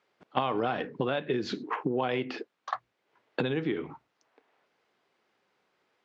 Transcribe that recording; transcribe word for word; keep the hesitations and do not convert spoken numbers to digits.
All right. Well, that is quite an interview.